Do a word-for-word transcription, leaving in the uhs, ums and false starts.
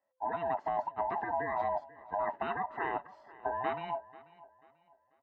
remixes and different versions of our favorite tracks from many